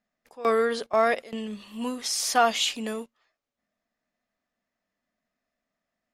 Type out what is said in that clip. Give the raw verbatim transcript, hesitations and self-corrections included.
headquarters are in Musashino.